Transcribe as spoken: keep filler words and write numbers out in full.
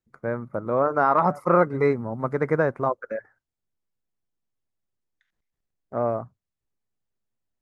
فاهم؟ فاللي هو انا هروح اتفرج ليه؟ ما هم كده كده هيطلعوا في الاخر. اه.